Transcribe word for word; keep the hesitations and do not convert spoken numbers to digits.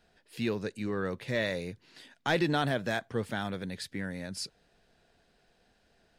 feel that you are okay. I did not have that profound of an experience.